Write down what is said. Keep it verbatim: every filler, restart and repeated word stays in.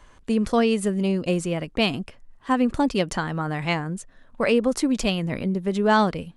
The employees of the new Asiatic Bank, having plenty of time on their hands, were able to retain their individuality